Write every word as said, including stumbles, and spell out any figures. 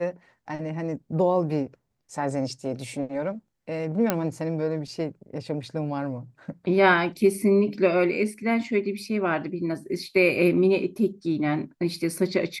hani hani doğal bir serzeniş diye düşünüyorum. Ee, bilmiyorum hani senin böyle bir şey yaşamışlığın var mı? Ya kesinlikle öyle. Eskiden şöyle bir şey vardı biraz işte e, mini etek giyinen işte saçı açık